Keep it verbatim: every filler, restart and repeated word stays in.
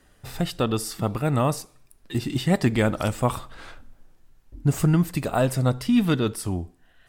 Fechter des Verbrenners, ich, ich hätte gern einfach eine vernünftige Alternative dazu.